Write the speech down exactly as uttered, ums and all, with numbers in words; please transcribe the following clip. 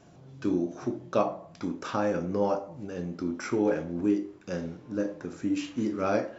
to hook up to tie a knot and to throw and wait and let the fish eat right